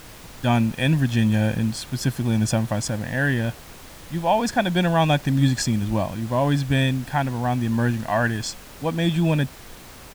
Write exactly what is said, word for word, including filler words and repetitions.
done in Virginia and specifically in the seven five seven area, you've always kind of been around like the music scene as well. You've always been kind of around the emerging artists. What made you want to